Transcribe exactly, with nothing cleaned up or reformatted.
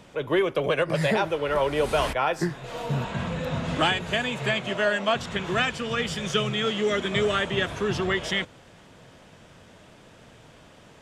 Agree with the winner, but they have the winner, O'Neal Bell. Guys? Ryan Kenny, thank you very much. Congratulations, O'Neal. You are the new I B F Cruiserweight champion.